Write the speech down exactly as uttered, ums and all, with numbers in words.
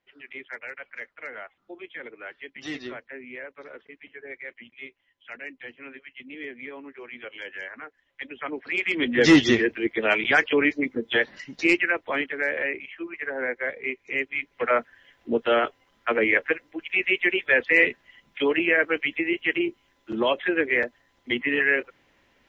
ਜਿਹੜੀ ਸਾਡਾ ਜਿਹੜਾ ਕਰੈਕਟਰ ਹੈਗਾ ਉਹ ਵੀ ਝਲਕਦਾ। ਜੇ ਬਿਜਲੀ ਘੱਟ ਹੈਗੀ ਹੈ ਪਰ ਅਸੀਂ ਵੀ ਜਿਹੜੇ ਹੈਗੇ ਬਿਜਲੀ ਸਾਡਾ ਇੰਟੈਂਸ਼ਨ ਉਹਦੀ ਵੀ ਜਿੰਨੀ ਵੀ ਹੈਗੀ ਹੈ ਉਹਨੂੰ ਚੋਰੀ ਕਰ ਲਿਆ ਜਾਏ ਹਨਾ, ਇਹਨੂੰ ਸਾਨੂੰ ਫ੍ਰੀ ਨਹੀਂ ਮਿਲ ਜਾਏ ਕਿਸੇ ਤਰੀਕੇ ਨਾਲ ਜਾਂ ਚੋਰੀ ਨਹੀਂ ਮਿਲ ਜਾਏ। ਇਹ ਜਿਹੜਾ ਪੁਆਇੰਟ ਹੈਗਾ ਇਹ ਇਸ਼ੂ ਵੀ ਜਿਹੜਾ ਹੈਗਾ ਇਹ ਵੀ ਬੜਾ ਮੁੱਦਾ ਹੈਗਾ ਹੀ ਆ। ਫਿਰ ਬਿਜਲੀ ਦੀ ਜਿਹੜੀ ਵੈਸੇ ਚੋਰੀ ਹੈ, ਫਿਰ ਬਿਜਲੀ ਦੀ ਜਿਹੜੀ ਲੌਸਿਸ ਹੈਗੇ ਆ, ਬਿਜਲੀ ਦੇ ਜਿਹੜੇ